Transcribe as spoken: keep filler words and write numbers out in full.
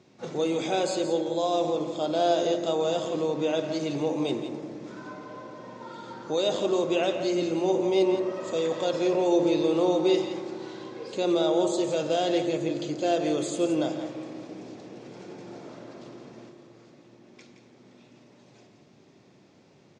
ويحاسب الله الخلائق ويخلو بعبده المؤمن ويخلو بعبده المؤمن فيقرره بذنوبه كما وصف ذلك في الكتاب والسنة.